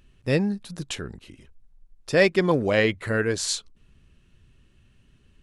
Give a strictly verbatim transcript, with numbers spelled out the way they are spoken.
Then to the turnkey, "Take him away, Curtis."